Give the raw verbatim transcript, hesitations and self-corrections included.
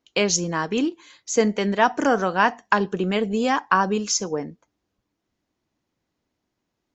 és inhàbil, s'entendrà prorrogat al primer dia hàbil següent.